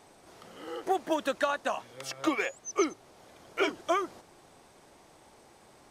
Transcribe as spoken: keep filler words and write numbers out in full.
Puputa kata. Skubbe.